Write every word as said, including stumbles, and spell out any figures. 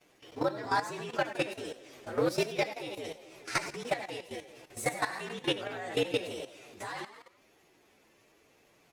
वो नमाज़ भी पढ़ते थे, रोजे भी रखते थे, हज भी करते थे, ज़कात भी देते थे,